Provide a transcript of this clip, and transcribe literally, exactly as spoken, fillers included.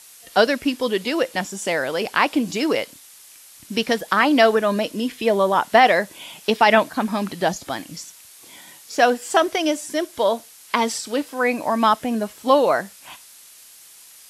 other people to do it necessarily. I can do it because I know it'll make me feel a lot better if I don't come home to dust bunnies. So something as simple as Swiffering or mopping the floor